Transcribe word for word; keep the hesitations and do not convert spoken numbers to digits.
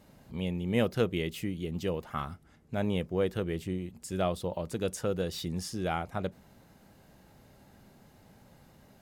你没有特别去研究它，那你也不会特别去知道说哦，这个车的形式啊，它的